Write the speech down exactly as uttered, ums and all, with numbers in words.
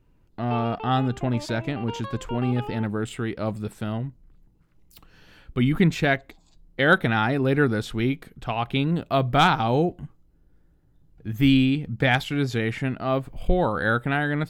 uh, on the twenty-second, which is the twentieth anniversary of the film. But you can check Eric and I later this week talking about the bastardization of horror. Eric and I are going to